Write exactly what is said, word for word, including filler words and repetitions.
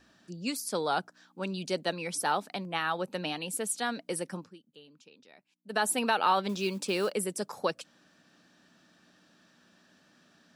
used to look when you did them yourself, and now with the Mani system is a complete game changer. The best thing about Olive and June too is it's a quick